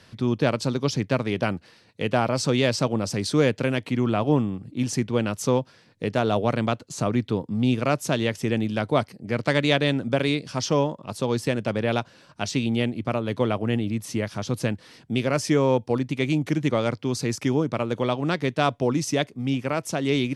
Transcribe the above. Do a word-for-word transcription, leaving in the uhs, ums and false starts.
dute arratsaldeko seitardietan. Eta arrazoia ezaguna zaizue, trenak hiru lagun hil zituen atzo eta laugarren bat zauritu. Migratzaileak ziren hildakoak. Gertakariaren berri jaso, atzo goizean eta berehala hasi ginen iparraldeko lagunen iritziak jasotzen. Migrazio politikekin kritiko agertu zaizkigu iparraldeko lagunak eta poliziak migratzaileei